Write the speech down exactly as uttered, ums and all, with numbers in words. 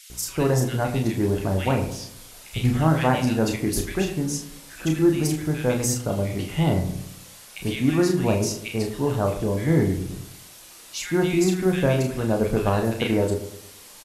Soda has nothing to do with my weight. If you can't write me those two descriptions, could you at least refer me to someone who can? If you lose weight, it will help your mood. She refused to refer me to another provider for the other